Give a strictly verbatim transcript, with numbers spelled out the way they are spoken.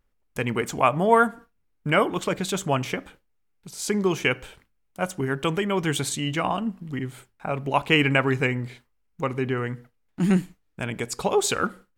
Then he waits a while more. No, looks like it's just one ship. It's a single ship. That's weird. Don't they know there's a siege on? We've had a blockade and everything. What are they doing? Mm-hmm. Then it gets closer.